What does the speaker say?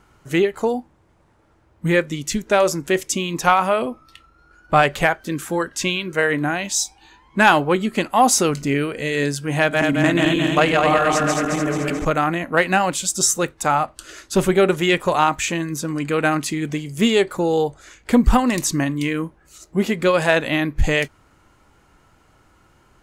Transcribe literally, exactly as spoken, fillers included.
vehicle. We have the two thousand fifteen Tahoe by Captain fourteen. Very nice. Now, what you can also do is we have many light bars and everything that we can put on it. Right now, it's just a slick top. So if we go to vehicle options and we go down to the vehicle components menu, we could go ahead and pick